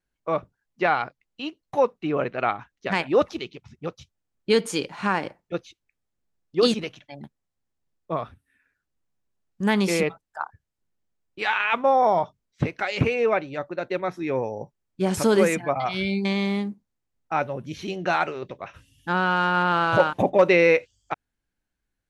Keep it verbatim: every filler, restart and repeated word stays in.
うん、じゃあ、いっこって言われたら、じゃあ、予知できます。予知。予知、はい。予知。予知できる。いいね、うん、何しますか？えー、いやー、もう、世界平和に役立てますよ。いや、そうですよね。あの、地震があるとか。ああ。こ、ここで、